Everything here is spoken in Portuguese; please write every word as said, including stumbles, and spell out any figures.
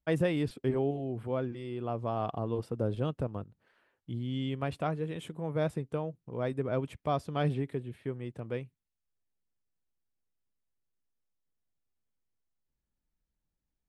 Mas é isso, eu vou ali lavar a louça da janta, mano. E mais tarde a gente conversa, então. Aí de- eu te passo mais dicas de filme aí também.